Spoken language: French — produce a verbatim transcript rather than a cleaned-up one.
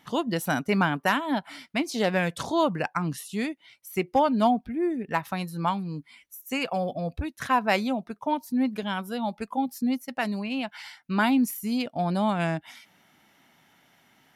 trouble de santé mentale, même si j'avais un trouble anxieux, c'est pas non plus la fin du monde. Tu sais, on, on peut travailler, on peut continuer de grandir, on peut continuer de s'épanouir, même si on a un...